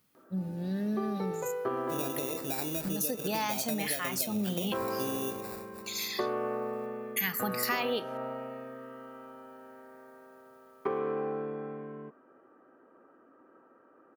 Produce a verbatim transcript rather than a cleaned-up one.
อืม ความรู้สึกแย่ใช่ไหมคะช่วงนี้ หาคนไข้